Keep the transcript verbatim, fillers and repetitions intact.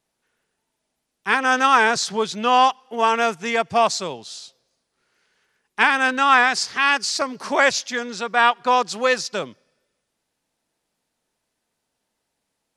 Ananias was not one of the apostles. Ananias had some questions about God's wisdom.